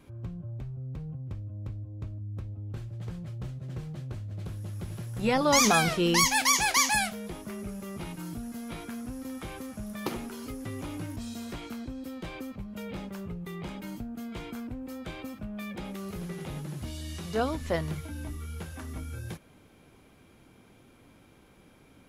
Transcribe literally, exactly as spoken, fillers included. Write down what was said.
Yellow monkey. Dolphin.